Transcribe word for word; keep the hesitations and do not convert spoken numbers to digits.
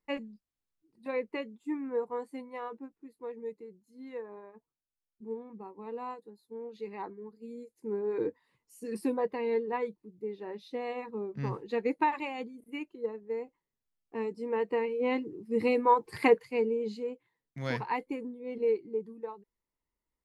peut-être j'aurais peut-être dû me renseigner un peu plus. Moi, je m'étais dit, euh, bon, bah voilà, de toute façon, j'irai à mon rythme. euh, Ce, ce matériel-là, il coûte déjà cher. euh, Hmm. Enfin, j'avais pas réalisé qu'il y avait euh, du matériel vraiment très, très léger pour Ouais. atténuer les, les douleurs.